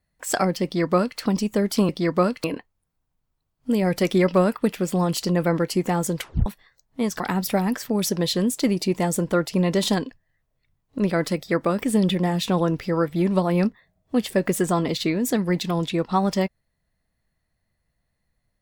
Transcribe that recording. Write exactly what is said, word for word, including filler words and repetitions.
Arctic Yearbook twenty thirteen Yearbook. The Arctic Yearbook, which was launched in November two thousand twelve, is for abstracts for submissions to the two thousand thirteen edition. The Arctic Yearbook is an international and peer-reviewed volume which focuses on issues of regional geopolitics,